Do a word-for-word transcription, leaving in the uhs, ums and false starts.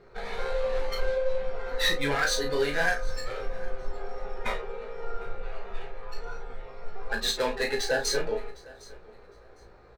You honestly believe that? I just don't think it's that simple.